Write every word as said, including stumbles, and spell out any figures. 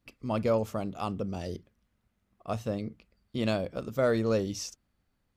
my girlfriend and a mate, I think, you know, at the very least.